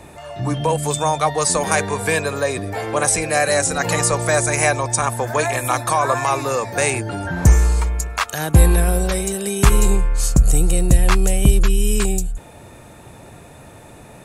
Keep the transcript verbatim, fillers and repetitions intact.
We both was wrong, I was so hyperventilated. When I seen that ass and I came so fast, ain't had no time for waiting. I call her my little baby. I've been out lately, thinking that maybe